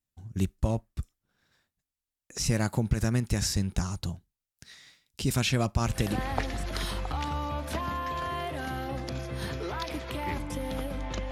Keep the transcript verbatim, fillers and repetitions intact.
l'hip hop si era completamente assentato. Chi faceva parte di